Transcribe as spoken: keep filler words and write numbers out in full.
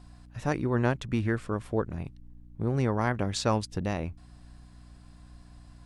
I thought you were not to be here for a fortnight. We only arrived ourselves today.